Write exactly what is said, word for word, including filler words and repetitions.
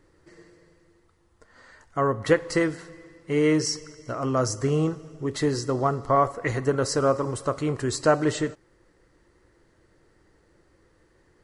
Our objective is the Allah's deen, which is the one path, ihdina sirat al-mustaqim, to establish it.